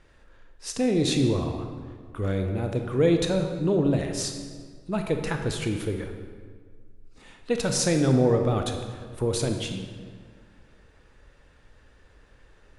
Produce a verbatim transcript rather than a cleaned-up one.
Stay as you are, growing neither greater nor less, like a tapestry figure. Let us say no more about it, for Sanchi.